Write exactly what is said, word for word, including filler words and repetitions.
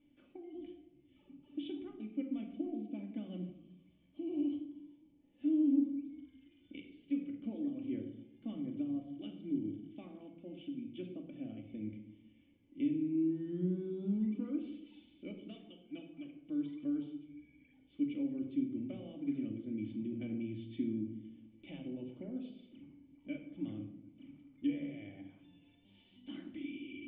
Oh, I should probably put my clothes back on. Oh, oh. It's stupid cold out here. Come on, Gonzalez, let's move. Far outpost should be just up ahead, I think. In first. Oh, no, no, no, no. First, first. Switch over to Goombella because, you know, there's going to be some new enemies to tattle, of course. Uh, come on. Yeah. Starby.